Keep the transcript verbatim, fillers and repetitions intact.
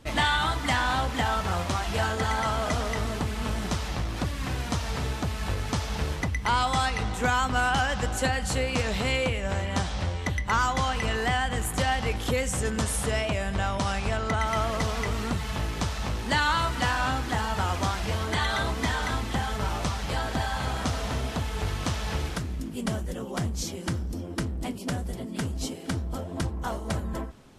Love, love, love, I want your love. I want your drama, the touch of your hand. I want your leather studded kiss in the sand. I want your love. Love, love, love, I want your love. Love, love, I want your love. You know that I want you, and you know that I need you.